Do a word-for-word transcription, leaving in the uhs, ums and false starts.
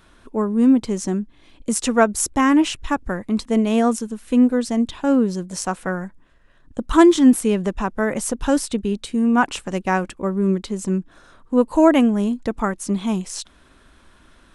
or rheumatism is to rub Spanish pepper into the nails of the fingers and toes of the sufferer. The pungency of the pepper is supposed to be too much for the gout or rheumatism, who accordingly departs in haste.